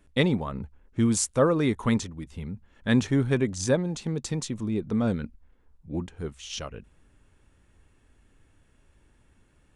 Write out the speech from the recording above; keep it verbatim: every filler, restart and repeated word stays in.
Anyone who was thoroughly acquainted with him, and who had examined him attentively at the moment, would have shuddered.